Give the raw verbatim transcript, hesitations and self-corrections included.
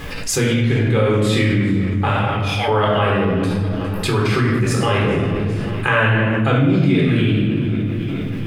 So you can go to uh, Horror Island to retrieve this idol, and immediately